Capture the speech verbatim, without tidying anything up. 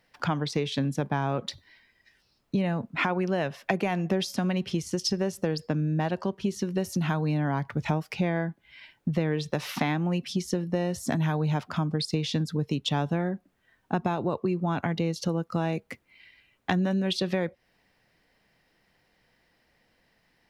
conversations about, you know, how we live. Again, there's so many pieces to this. There's the medical piece of this and how we interact with healthcare. There's the family piece of this and how we have conversations with each other about what we want our days to look like. And then there's a very